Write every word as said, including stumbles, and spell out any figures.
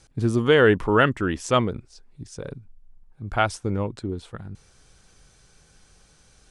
"It is a very peremptory summons," he said, and passed the note to his friend.